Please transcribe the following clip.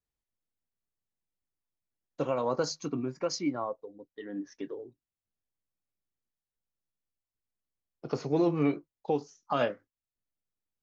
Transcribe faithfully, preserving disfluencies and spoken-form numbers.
だから私ちょっと難しいなと思ってるんですけど、なんかそこの部分、こう、はい。